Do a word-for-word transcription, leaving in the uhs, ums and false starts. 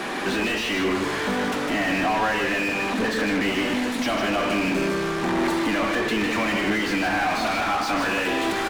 There's an issue, and already then it's going to be jumping up in, you know, fifteen to twenty degrees in the house on a hot summer day.